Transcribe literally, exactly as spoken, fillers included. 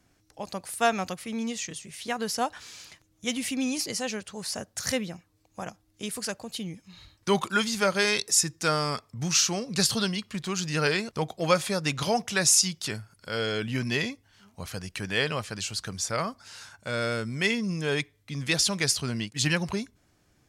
en tant que femme, en tant que féministe, je suis fière de ça. Il y a du féminisme et ça, je trouve ça très bien. Voilà. Et il faut que ça continue. Donc, le Vivarais, c'est un bouchon gastronomique plutôt, je dirais. Donc, on va faire des grands classiques euh, lyonnais. On va faire des quenelles, on va faire des choses comme ça. Euh, mais une, avec une version gastronomique. J'ai bien compris ?